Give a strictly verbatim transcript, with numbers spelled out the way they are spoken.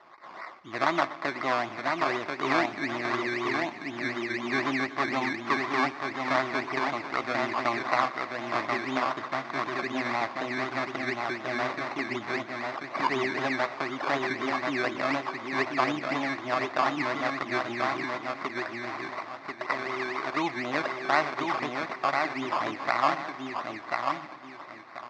Grama tego, grama jest pięknie, dużym wypowiedzią, każdy kierunок tego miesiąca, o godzinie szesnastej siedemnastej można się wyświetlić widzów, który jest dla stolica judyjskiej regionu, wysłani pieniężniorkami można sobie widzieć. Również każdy, każdy hejka,